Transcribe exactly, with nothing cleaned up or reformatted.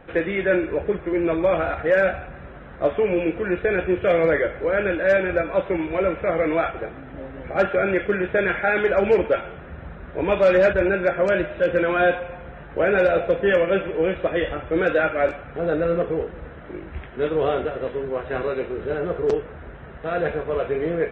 شديدا وقلت إن الله أحيا أصوم من كل سنة شهر رجب، وأنا الآن لم أصم ولو شهرا واحدا، فحسيت أني كل سنة حامل أو مرضع، ومضى لهذا النذر حوالي تسع سنوات وأنا لا أستطيع وغير صحيحة، فماذا أفعل؟ هذا النذر مكروه، نذرها أن تصوم شهر رجب كل سنة مكروه، فعلى كفارة يمين